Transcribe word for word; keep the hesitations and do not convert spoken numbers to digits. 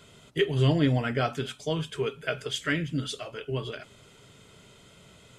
It was only when I got this close to it that the strangeness of it was evident.